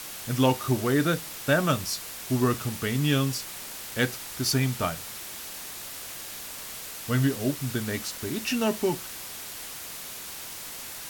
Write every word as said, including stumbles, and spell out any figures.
and lock away the demons who were companions at the same time. When we open the next page in our book,